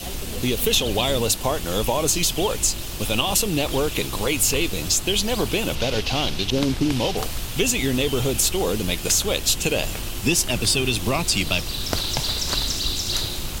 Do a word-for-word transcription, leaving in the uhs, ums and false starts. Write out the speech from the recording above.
the official wireless partner of Odyssey Sports. With an awesome network and great savings, there's never been a better time to join T-Mobile. Visit your neighborhood store to make the switch today. This episode is brought to you by